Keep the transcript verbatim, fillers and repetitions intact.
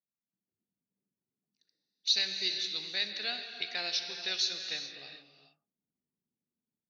Cent fills d'un ventre i cadascú té el seu temple.